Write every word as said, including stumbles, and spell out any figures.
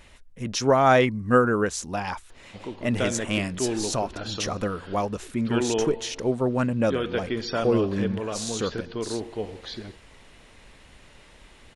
A dry, murderous laugh, and his hands sought each other while the fingers twitched over one another like coiling serpents.